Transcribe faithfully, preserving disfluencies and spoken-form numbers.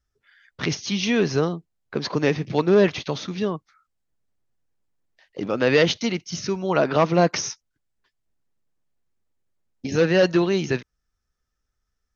prestigieuses, hein, comme ce qu'on avait fait pour Noël, tu t'en souviens? Et ben, on avait acheté les petits saumons, la Gravlax. Ils avaient adoré, ils avaient